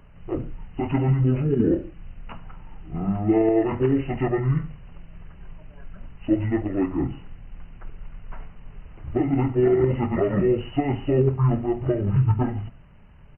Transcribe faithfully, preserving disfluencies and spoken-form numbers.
Satyavani, bonjour. La réponse, Satyavani? cent dix-neuf quatre-vingt-quinze. Bonne réponse, effectivement, cinq cents roupies au paiement, oui.